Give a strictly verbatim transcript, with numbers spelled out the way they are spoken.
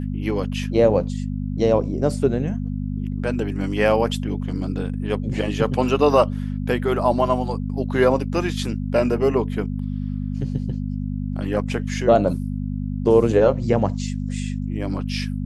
Yavaş. Yavaş. Ya, nasıl söyleniyor? Ben de bilmiyorum. Yavaş diye okuyorum ben de. Jap- yani Japonca'da da pek öyle aman aman okuyamadıkları için ben de böyle okuyorum. Yani yapacak bir şey yok. Aynen. Doğru cevap yamaçmış. Yamaç.